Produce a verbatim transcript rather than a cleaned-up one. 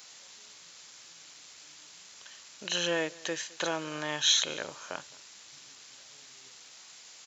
джой ты странная шлюха